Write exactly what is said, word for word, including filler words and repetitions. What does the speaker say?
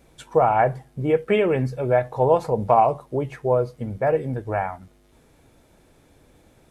described the appearance of that colossal bulk which was embedded in the ground.